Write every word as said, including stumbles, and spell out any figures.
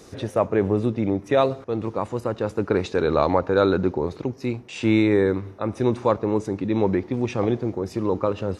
ce s-a prevăzut inițial, pentru că a fost această creștere la materialele de construcții și am ținut foarte mult să închidem obiectivul și am venit în Consiliul Local și am zis